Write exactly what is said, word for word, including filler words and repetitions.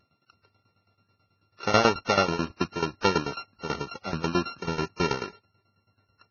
Charles Darwin became famous for his evolutionary theory.